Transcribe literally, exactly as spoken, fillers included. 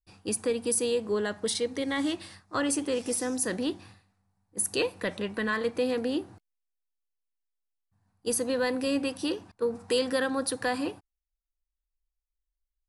इस तरीके से ये गोल आपको शेप देना है और इसी तरीके से हम सभी इसके कटलेट बना लेते हैं। अभी ये सभी बन गए देखिए। तो तेल गरम हो चुका है।